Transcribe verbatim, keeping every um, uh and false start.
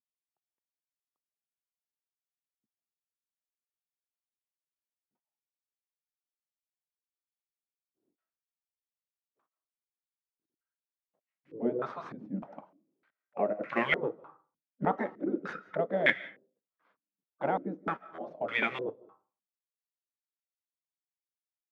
Bueno, eso sí es cierto. Ahora, el problema creo que creo que creo que estamos olvidándonos